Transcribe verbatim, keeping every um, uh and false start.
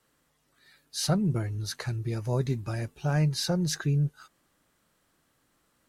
Sunburns can be avoided by applying sunscreen